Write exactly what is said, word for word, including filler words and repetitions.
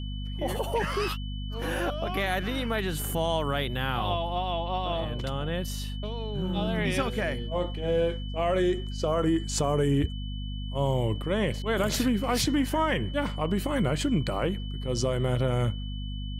Okay, I think he might just fall right now. Oh, oh, oh. Land on it. Oh, oh there he He's is. okay. Okay. Sorry, sorry, sorry. Oh, great. Wait, I should be I should be fine. Yeah, I'll be fine. I shouldn't die because I'm at a